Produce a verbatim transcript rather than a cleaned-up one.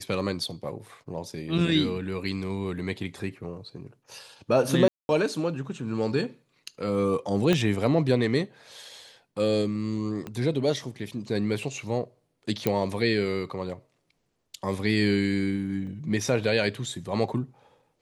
Spider-Man sont pas ouf. Non, c'est oui. le, le Rhino, le mec électrique, bon, c'est nul. Bah, ce oui. Morales, moi, du coup, tu me demandais. Euh, en vrai, j'ai vraiment bien aimé. Euh, déjà, de base, je trouve que les films d'animation, souvent, et qui ont un vrai, euh, comment dire, un vrai euh, message derrière et tout, c'est vraiment cool.